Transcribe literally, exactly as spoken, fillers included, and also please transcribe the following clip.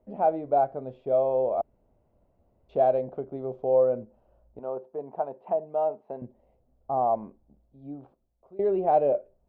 to have you back on the show. Uh, chatting quickly before, and you know, it's been kind of ten months, and um, you've clearly had a